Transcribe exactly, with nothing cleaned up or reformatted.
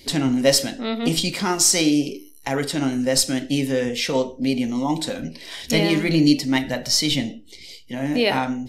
return on investment. Mm-hmm. If you can't see a return on investment, either short, medium, or long term, then yeah. you really need to make that decision. You know, yeah. um,